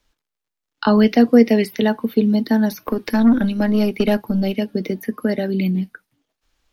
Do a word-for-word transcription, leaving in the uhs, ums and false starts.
Hauetako eta bestelako filmetan askotan animaliak dira kondairak betetzeko erabilienak.